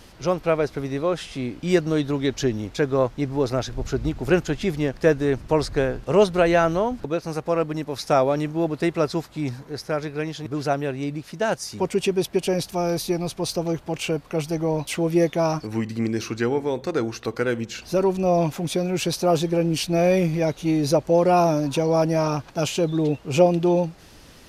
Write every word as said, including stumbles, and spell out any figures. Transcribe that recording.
Rząd Prawa i Sprawiedliwości i jedno i drugie czyni, czego nie było z naszych poprzedników. Wręcz przeciwnie, wtedy Polskę rozbrajano. Obecna zapora by nie powstała, nie byłoby tej placówki Straży Granicznej, był zamiar jej likwidacji. Poczucie bezpieczeństwa jest jedną z podstawowych potrzeb każdego człowieka. Wójt gminy Szudziałowo Tadeusz Tokarewicz. Zarówno funkcjonariusze Straży Granicznej, jak i zapora, działania na szczeblu rządu